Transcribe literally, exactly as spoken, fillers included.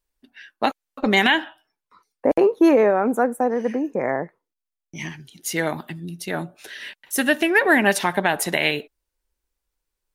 Welcome, Anna. Thank you. I'm so excited to be here. Yeah, me too. Me too. So the thing that we're going to talk about today